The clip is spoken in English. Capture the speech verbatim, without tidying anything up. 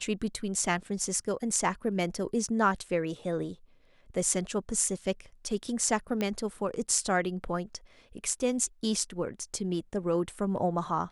country between San Francisco and Sacramento is not very hilly. The Central Pacific, taking Sacramento for its starting point, extends eastward to meet the road from Omaha.